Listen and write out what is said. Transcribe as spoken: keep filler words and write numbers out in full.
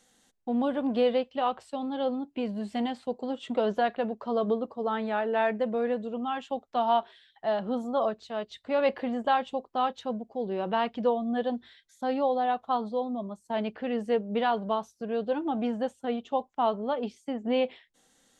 Umarım gerekli aksiyonlar alınıp bir düzene sokulur. Çünkü özellikle bu kalabalık olan yerlerde böyle durumlar çok daha e, hızlı açığa çıkıyor ve krizler çok daha çabuk oluyor. Belki de onların sayı olarak fazla olmaması hani krizi biraz bastırıyordur ama bizde sayı çok fazla, işsizliği